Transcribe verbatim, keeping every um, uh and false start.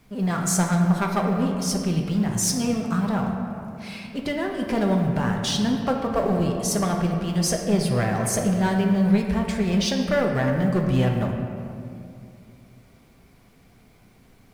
Inaasahang makakauwi sa Pilipinas ngayong araw. Ito na ang ikalawang batch ng pagpapauwi sa mga Pilipino sa Israel sa ilalim ng repatriation program ng gobyerno.